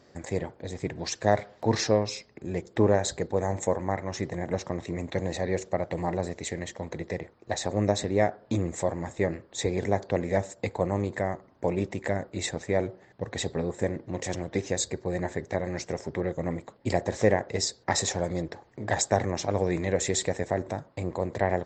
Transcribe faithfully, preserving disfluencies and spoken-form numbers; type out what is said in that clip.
financiero, es decir, buscar cursos, lecturas que puedan formarnos y tener los conocimientos necesarios para tomar las decisiones con criterio. La segunda sería información, seguir la actualidad económica, política y social, porque se producen muchas noticias que pueden afectar a nuestro futuro económico. Y la tercera es asesoramiento, gastarnos algo de dinero si es que hace falta, encontrar